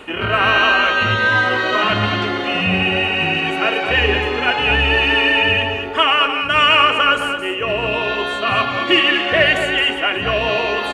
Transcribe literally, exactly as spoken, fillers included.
Она засмеется, или песней зальется.